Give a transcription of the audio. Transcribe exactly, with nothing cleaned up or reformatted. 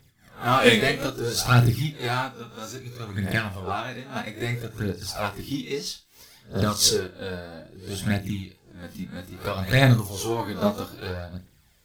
Nou, ik denk dat de strategie, ja, daar zit natuurlijk een kern van waarheid in, maar ik denk dat de, de strategie is dat ze uh, dus met die, met die, met die quarantaine ervoor zorgen dat er uh,